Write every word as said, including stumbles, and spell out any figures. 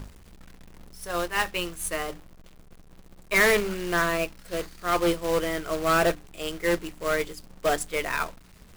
So with that being said, Aaron and I could probably hold in a lot of anger before I just busted out.